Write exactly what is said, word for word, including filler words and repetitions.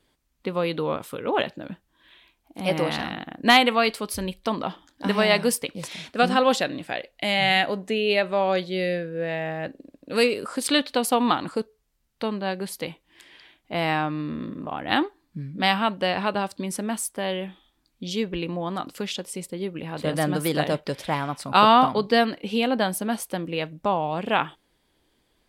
Det var ju då förra året nu. Ett år sedan? Eh, nej, det var ju tjugonitton då. Det ah, var i augusti. Det. det var ett mm. halvår sedan ungefär. Eh, och det var ju... Eh, det var ju slutet av sommaren. sjuttonde augusti eh, var det. Mm. Men jag hade, hade haft min semester juli månad. Första till sista juli hade så jag semester. Så den då vilat upp det och tränat som sjutton? Ja, och den, hela den semestern blev bara